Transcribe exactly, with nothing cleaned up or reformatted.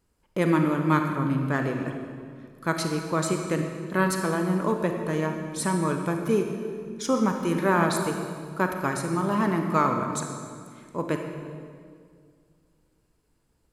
Emmanuel Macronin välillä. Kaksi viikkoa sitten ranskalainen opettaja Samuel Paty surmattiin raasti katkaisemalla hänen kaulansa. Opet-